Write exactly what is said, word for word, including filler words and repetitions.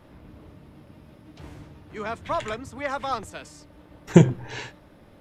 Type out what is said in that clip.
You have problems, we have answers.